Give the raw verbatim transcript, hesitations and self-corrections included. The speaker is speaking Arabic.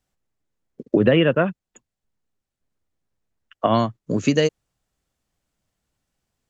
ودايره تحت. اه وفي دايره.